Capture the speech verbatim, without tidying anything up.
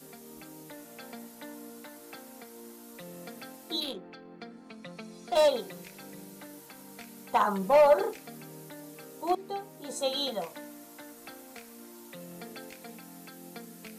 I, el, tambor, punto y seguido.